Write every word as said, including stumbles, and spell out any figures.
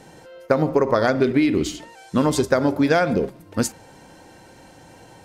Estamos propagando el virus. No nos estamos cuidando. No es